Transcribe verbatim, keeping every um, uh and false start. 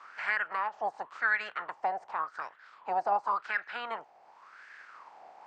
head of National Security and Defense Council. He was also a campaign and